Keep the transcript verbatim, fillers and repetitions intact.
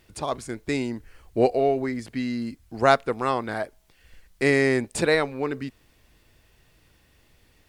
the topics and theme will always be wrapped around that. And today I'm going to be